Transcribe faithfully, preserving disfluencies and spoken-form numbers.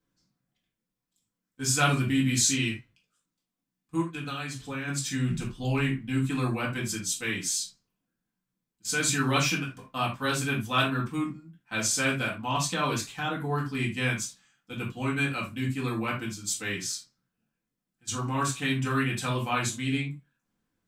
This is out of the B B C. Putin denies plans to deploy nuclear weapons in space. It says here Russian uh, President Vladimir Putin has said that Moscow is categorically against the deployment of nuclear weapons in space. His remarks came during a televised meeting